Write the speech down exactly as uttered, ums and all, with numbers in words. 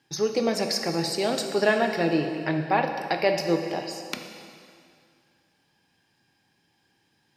Les últimes excavacions podran aclarir, en part, aquests dubtes.